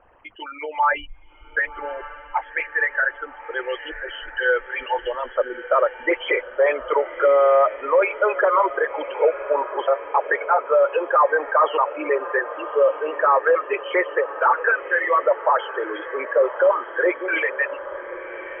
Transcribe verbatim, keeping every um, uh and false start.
niciun numai pentru aspectele care sunt prevăzute și uh, prin ordonanța militară. De ce? Pentru că noi încă n-am trecut opul cu afectează, încă avem cazuri la file intensivă, încă avem decese. Dacă în perioada Paștelui încălcăm regulile de